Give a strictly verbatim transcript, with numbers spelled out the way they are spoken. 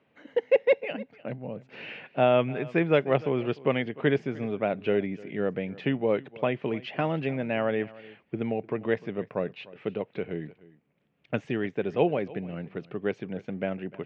I, I was. Um, it seems like Russell was responding to criticisms about Jodie's era being too woke, playfully challenging the narrative with a more progressive approach for Doctor Who, a series that has always been known for its progressiveness and boundary push.